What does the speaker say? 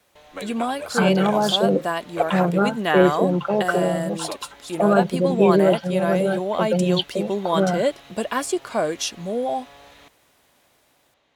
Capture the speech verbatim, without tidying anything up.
You might create an offer that you're happy with now, and you know that people want it, you know, your ideal people want it. But as you coach, more